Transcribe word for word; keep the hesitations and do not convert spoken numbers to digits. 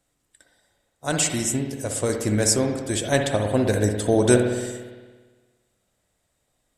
Anschließend erfolgt die Messung durch Eintauchen der Elektrode